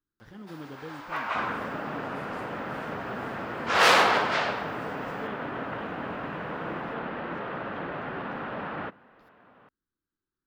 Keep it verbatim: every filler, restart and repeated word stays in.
לכן הוא גם מדבר איתנו.